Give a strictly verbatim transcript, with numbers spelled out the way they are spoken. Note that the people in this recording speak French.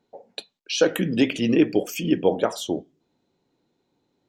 chacune déclinée pour filles et pour garçons.